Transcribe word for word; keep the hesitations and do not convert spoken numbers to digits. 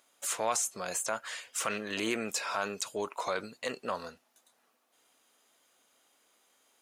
Forstmeister von Lebendhand-Rotkolben entnommen.